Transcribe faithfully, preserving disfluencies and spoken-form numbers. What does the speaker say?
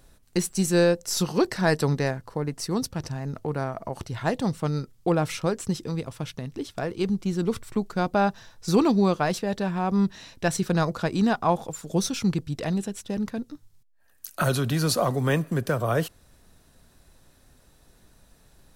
ist diese Zurückhaltung der Koalitionsparteien oder auch die Haltung von Olaf Scholz nicht irgendwie auch verständlich, weil eben diese Luftflugkörper so eine hohe Reichweite haben, dass sie von der Ukraine auch auf russischem Gebiet eingesetzt werden könnten? Also dieses Argument mit der Reichweite